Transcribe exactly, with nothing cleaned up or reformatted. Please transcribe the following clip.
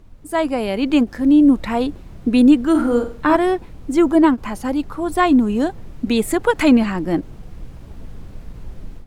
जायगायारि देंखोनि नुथाय, बेनि गोहो आरो जिउगोनां थासारिखौ जाय नुयो बेसो फोथायनो हागोन।